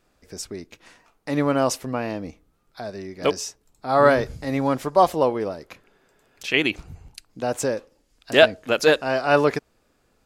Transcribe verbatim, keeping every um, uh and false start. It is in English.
this week. Anyone else from Miami? Either you guys? Nope. All right. Anyone for Buffalo we like? Shady. That's it. I yeah, think. That's it. I, I look at